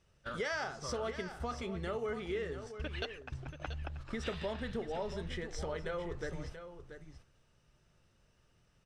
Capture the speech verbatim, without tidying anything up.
Yeah, so I can fucking know where he is. He has to bump into walls and shit so I know that he's...